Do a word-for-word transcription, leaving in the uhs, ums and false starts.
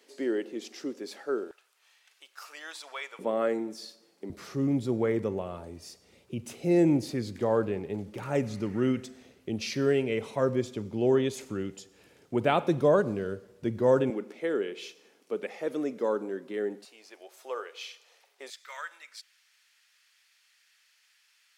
Spirit, his truth is heard. He clears away the vines and prunes away the lies. He tends his garden and guides the root, ensuring a harvest of glorious fruit. Without the gardener, the garden would perish, but the heavenly gardener guarantees it will flourish. His garden exists